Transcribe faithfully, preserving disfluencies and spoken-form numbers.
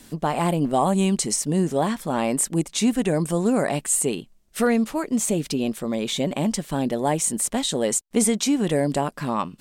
by adding volume to smooth laugh lines with Juvederm Volure X C. For important safety information and to find a licensed specialist, visit Juvederm dot com.